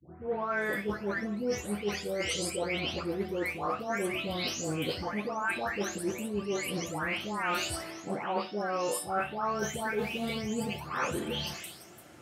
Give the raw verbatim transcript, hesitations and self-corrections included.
Or this person who is interested in getting a really great live foundation in the technical aspect of producing music and designing flyers, and also a flower foundation in municipality.